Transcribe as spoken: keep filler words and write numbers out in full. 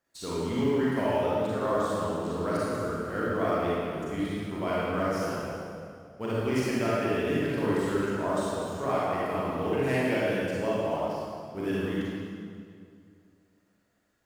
So you will recall that Mister Arsenault was arrested for impaired driving and refusing to provide a ground sample. When the police conducted an inventory search of Arsenault's truck, they found a loaded handgun in its glove box within reach.